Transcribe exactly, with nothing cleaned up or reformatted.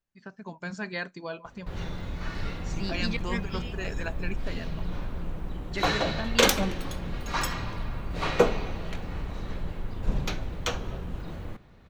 Quizás te compensa quedarte igual más tiempo. Si Sí, y yo fallan dos creo de los que, tres, de las tres listas ya no. yo creo que también